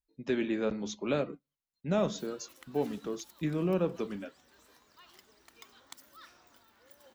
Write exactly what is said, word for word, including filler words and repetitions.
debilidad muscular, náuseas, vómitos y dolor abdominal.